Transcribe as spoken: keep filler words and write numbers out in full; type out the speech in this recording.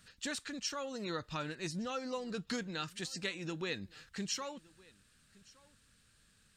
Just controlling your opponent is no longer good enough just to get you the win. Control